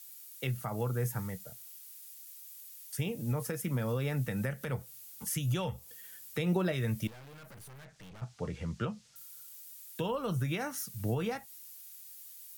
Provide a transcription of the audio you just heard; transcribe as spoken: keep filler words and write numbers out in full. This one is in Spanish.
en favor de esa meta. ¿Sí? No sé si me doy a entender, pero si yo tengo la identidad de una persona activa, por ejemplo, todos los días voy a